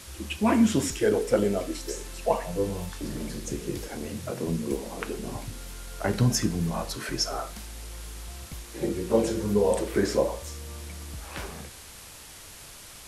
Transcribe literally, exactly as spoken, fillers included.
Why are you so scared of telling her these things? Why? I don't know how to take it. I mean, I don't know. I don't know. I don't even know how to face her. You don't even know how to face her.